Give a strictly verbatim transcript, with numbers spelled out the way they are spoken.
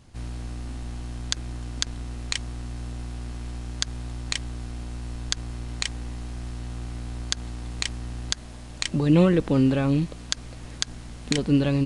Bueno, le pondrán, lo tendrán en